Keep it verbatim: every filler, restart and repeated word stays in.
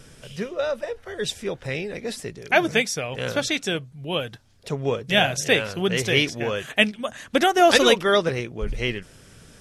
Do uh, vampires feel pain? I guess they do. I would think so, yeah. Especially to wood. To wood. Yeah, yeah. stakes. Yeah. Wooden they stakes. They hate yeah. wood. And, but don't they also I know like... a girl that hate wood, hated